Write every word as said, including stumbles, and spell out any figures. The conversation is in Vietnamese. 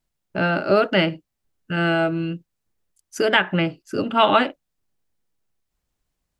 ờ, ớt này, ờ, sữa đặc này, sữa ống thọ ấy.